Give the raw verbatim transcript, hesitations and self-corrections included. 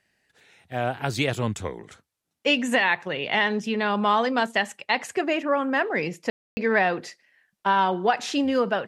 Uh, as yet untold. Exactly. And, you know, Molly must ex- excavate her own memories to figure out uh, what she knew about